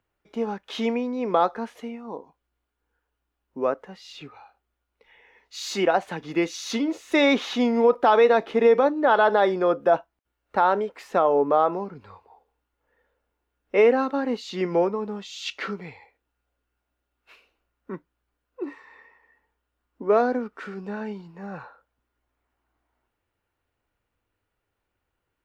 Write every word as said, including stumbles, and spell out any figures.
手は君に任せよう。私は白鷺で新製品を食べなければならないのだ。民草を守るのも選ばれし者の宿命。悪くないな。